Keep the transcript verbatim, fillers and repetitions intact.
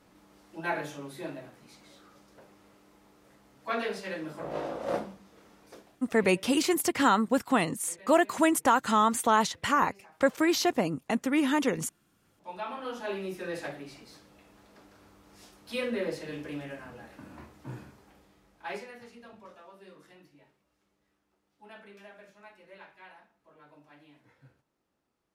una resolución de la crisis. ¿Cuál debe ser el mejor pack? For vacations to come with Quince, go to quince.com slash pack for free shipping and three hundred. Pongámonos al inicio de esa crisis. ¿Quién debe ser el primero en hablar? Ahí se necesita un portavoz de urgencia, una primera persona que dé la cara por la compañía.